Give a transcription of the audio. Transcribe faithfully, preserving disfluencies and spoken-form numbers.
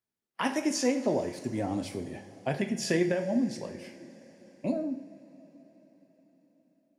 I think it saved a life, to be honest with you. I think it saved that woman's life. Mm.